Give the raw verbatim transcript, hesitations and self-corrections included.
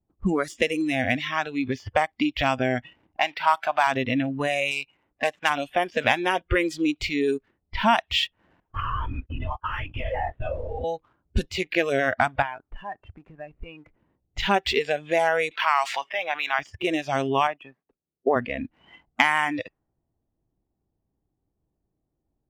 who are sitting there, and how do we respect each other and talk about it in a way that's not offensive? And that brings me to touch. Um, you know, I get so particular about touch because I think touch is a very powerful thing. I mean, our skin is our largest organ, and